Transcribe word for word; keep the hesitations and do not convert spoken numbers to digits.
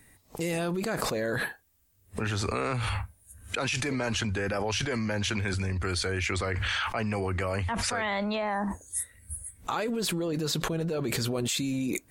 Yeah, we got Claire. Which is, uh... And she didn't mention Daredevil. She didn't mention his name per se. She was like, I know a guy. A friend, like, yeah. I was really disappointed, though, because when she